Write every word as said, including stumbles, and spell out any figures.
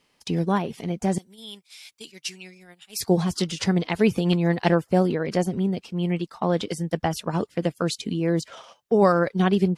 to your life. And it doesn't mean that your junior year in high school has to determine everything and you're an utter failure. It doesn't mean that community college isn't the best route for the first two years or not even